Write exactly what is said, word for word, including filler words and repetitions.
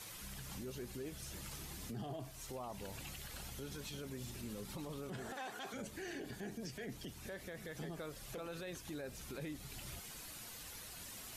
Już Eclipse? No. Słabo. Życzę ci, żebyś zginął, to może być. Dzięki. He, he, he, he. Ko- koleżeński let's play.